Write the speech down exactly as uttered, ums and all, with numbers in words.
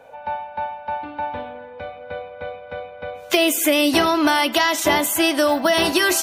They say, oh my gosh, I see the way you